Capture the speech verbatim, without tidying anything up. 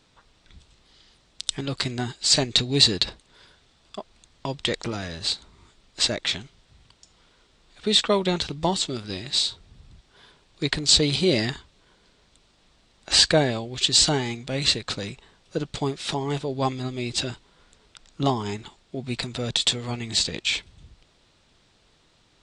and look in the center wizard object layers section. If we scroll down to the bottom of this, we can see here a scale which is saying basically that a zero point five or one millimeter line will be converted to a running stitch.